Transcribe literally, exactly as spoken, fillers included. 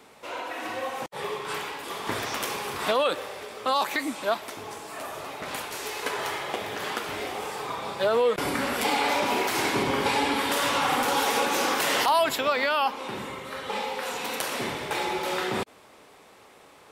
Jawohl. Ah, kicken, ja. Jawohl. Hau zurück, ja.